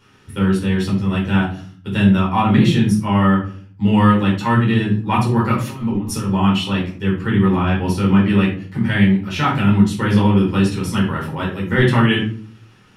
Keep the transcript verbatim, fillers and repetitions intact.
Thursday or something like that. But then the automations are more like targeted, lots of work up front, but once they're launched, like they're pretty reliable. So it might be like comparing a shotgun, which sprays all over the place, to a sniper rifle, right? Like very targeted,